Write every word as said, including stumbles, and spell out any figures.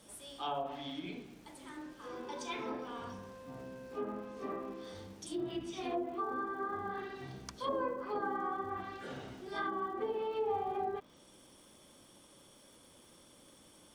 C. A B. A temper. A temper. Dites-moi pourquoi la vie est